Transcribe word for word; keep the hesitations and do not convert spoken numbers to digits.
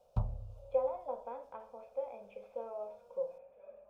Jalan Lapang Alfoster and Chiselhurst Grove.